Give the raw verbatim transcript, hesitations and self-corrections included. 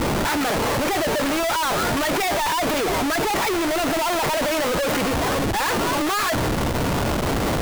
أما مشاهد التبليو آه مشاهد أجري مشاهد أي منظمة الله خلق هنا بتوكيدي ها ما